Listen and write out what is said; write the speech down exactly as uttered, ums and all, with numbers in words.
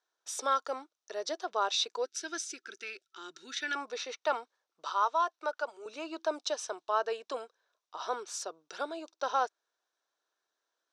अस्माकं रजतवार्षिकोत्सवस्य कृते आभूषणं विशिष्टं, भावात्मकमूल्ययुतं च सम्पादयितुम् अहं सम्भ्रमयुक्तः अस्मि।